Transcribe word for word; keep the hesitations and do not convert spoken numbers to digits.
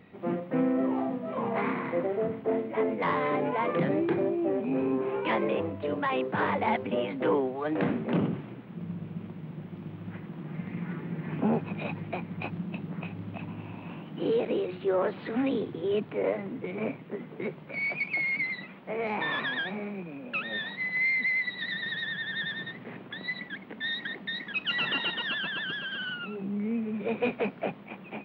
Come into my parlor, please do. Here is your sweet.